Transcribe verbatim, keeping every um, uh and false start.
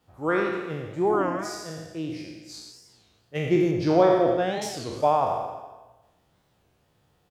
great endurance and patience, and giving joyful thanks to the Father.